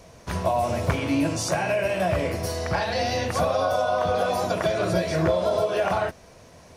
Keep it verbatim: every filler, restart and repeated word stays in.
On a Katie and Saturday night, and in full, the fiddles make you roll your heart.